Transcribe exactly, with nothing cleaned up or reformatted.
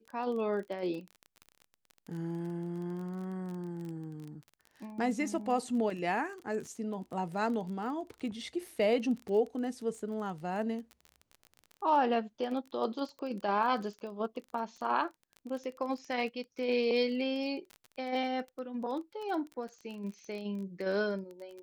calor daí. Ah. Mas esse eu Uhum. posso molhar, assim, no- lavar normal? Porque diz que fede um pouco, né? Se você não lavar, né? Olha, tendo todos os cuidados que eu vou te passar, você consegue ter ele é, por um bom tempo, assim, sem dano, nem